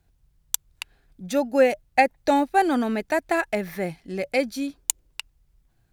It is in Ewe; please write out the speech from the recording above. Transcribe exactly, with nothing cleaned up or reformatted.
Dzogoe etɔ̃ ƒe nɔnɔmetata eve le edzi.